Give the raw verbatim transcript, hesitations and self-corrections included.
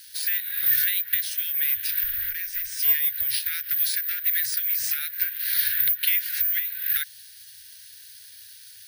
Você vê pessoalmente, presencia e constata, você dá a dimensão exata do que foi a